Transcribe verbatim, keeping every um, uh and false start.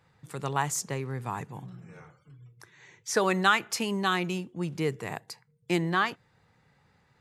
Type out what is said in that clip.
for the Last Day Revival. Yeah. So in nineteen ninety, we did that. In nineteen